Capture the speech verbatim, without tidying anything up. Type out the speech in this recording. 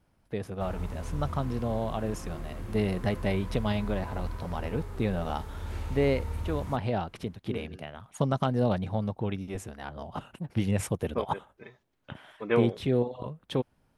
ペースがあるみたいな、そんな感じのあれですよね。で、だいたいいちまんえんぐらい払うと泊まれるっていうのが、で、一応、まあ部屋はきちんと綺麗みたいな、そんな感じのが日本のクオリティですよね、あの、ビジネスホテルの。そうですね。でで、も、一応、ちょ